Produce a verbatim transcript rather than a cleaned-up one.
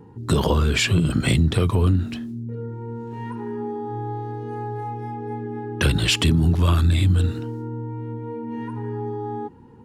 Geräusche im Hintergrund, deine Stimmung wahrnehmen